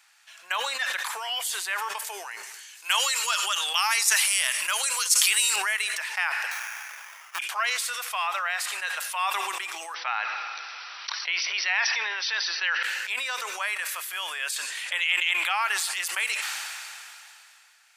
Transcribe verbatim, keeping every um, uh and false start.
knowing that the cross is ever before him, knowing what, what lies ahead, knowing what's getting ready to happen, he prays to the Father, asking that the Father would be glorified. He's, he's asking, in a sense, is there any other way to fulfill this? And, and, and, and God has, has made it